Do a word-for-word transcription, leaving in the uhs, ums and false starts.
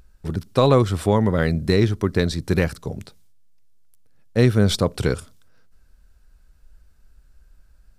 over de talloze vormen waarin deze potentie terechtkomt. Even een stap terug.